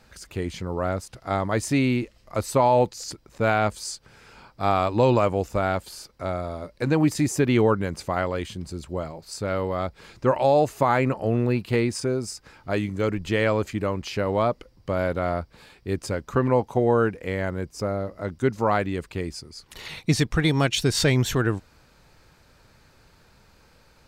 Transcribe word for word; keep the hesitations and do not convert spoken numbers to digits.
intoxication arrest. Um, I see assaults, thefts, uh, low-level thefts, uh, and then we see city ordinance violations as well. So uh, they're all fine-only cases. Uh, you can go to jail if you don't show up, but uh, it's a criminal court, and it's a, a good variety of cases. Is it pretty much the same sort of